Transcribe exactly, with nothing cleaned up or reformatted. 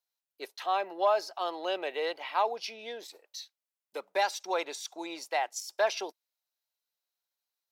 If time was unlimited, how would you use it? The best way to squeeze that special